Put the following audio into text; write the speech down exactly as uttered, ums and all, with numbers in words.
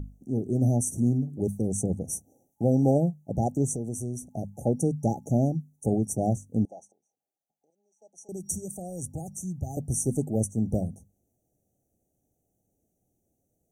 your in-house team with their service. Learn more about their services at carta.com forward slash investors. This episode of T F R is brought to you by Pacific Western Bank.